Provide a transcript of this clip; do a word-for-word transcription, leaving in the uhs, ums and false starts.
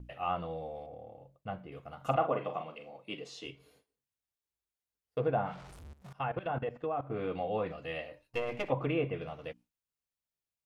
あのなんていうかな、肩こりとかもにもいいですし、普段、はい、普段デスクワークも多いので、で、結構クリエイティブなので、